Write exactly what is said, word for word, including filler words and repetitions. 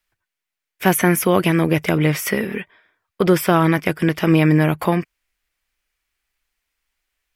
Fast sen såg han nog att jag blev sur och då sa han att jag kunde ta med mig några kompisar.